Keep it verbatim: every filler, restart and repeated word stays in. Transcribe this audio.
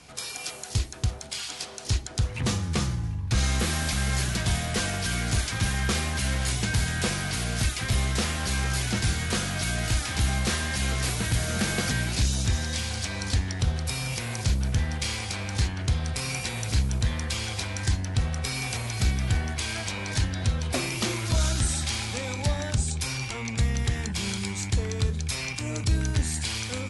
Produced a